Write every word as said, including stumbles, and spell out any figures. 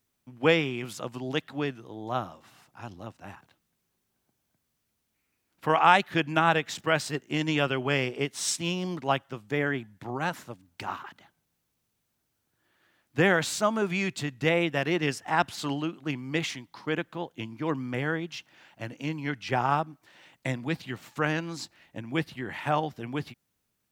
waves of liquid love. I love that. For I could not express it any other way. It seemed like the very breath of God. There are some of you today that it is absolutely mission critical in your marriage and in your job and with your friends and with your health and with